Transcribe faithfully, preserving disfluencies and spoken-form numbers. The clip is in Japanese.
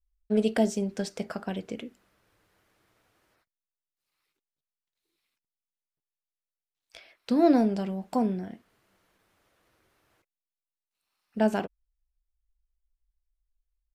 アメリカ人として書かれてる。どうなんだろう、わかんない。ラザロ。